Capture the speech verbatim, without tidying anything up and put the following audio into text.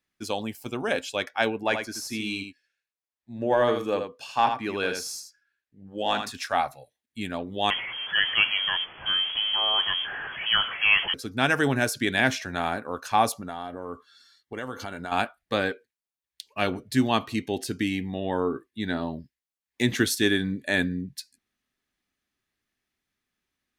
is only for the rich. Like, I would like, like to, to see more of the populace want to travel, you know, want. It's like, not everyone has to be an astronaut or a cosmonaut or whatever kind of not, but I do want people to be more, you know, interested in and